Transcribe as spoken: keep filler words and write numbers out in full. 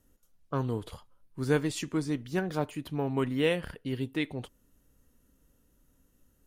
Un autre: Vous avez supposé bien gratuitement Molière irrité contre